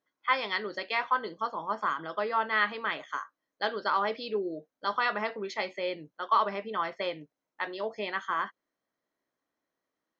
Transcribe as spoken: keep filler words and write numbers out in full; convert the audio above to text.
ถ้าอย่างนั้นหนูจะแก้ข้อหนึ่งข้อสองข้อสามแล้วก็ย่อหน้าให้ใหม่ค่ะแล้วหนูจะเอาให้พี่ดูแล้วค่อยเอาไปให้คุณวิชัยเซ็นแล้วก็เอาไปให้พี่น้อยเซ็นแบบนี้โอเคนะคะ